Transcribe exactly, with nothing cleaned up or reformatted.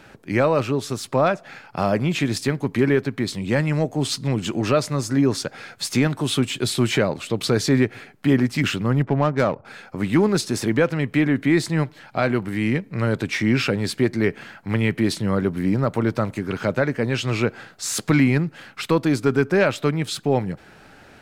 Я ложился спать, а они через стенку пели эту песню. Я не мог уснуть, ужасно злился. В стенку суч- стучал, чтобы соседи пели тише, но не помогало. В юности с ребятами пели песню о любви, но это чиж. Они спели мне песню о любви, на поле танки грохотали. Конечно же, «Сплин», что-то из ДДТ, а что не вспомню.